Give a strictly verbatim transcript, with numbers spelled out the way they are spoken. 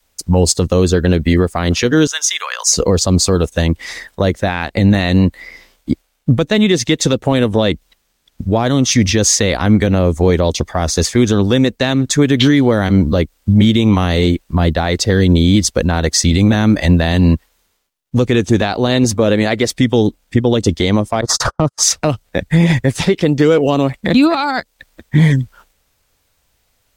most of those are going to be refined sugars and seed oils or some sort of thing like that. And then, but then you just get to the point of like, why don't you just say, I'm going to avoid ultra processed foods or limit them to a degree where I'm like meeting my, my dietary needs, but not exceeding them. And then look at it through that lens. But I mean, I guess people, people like to gamify stuff. So if they can do it one way, you are,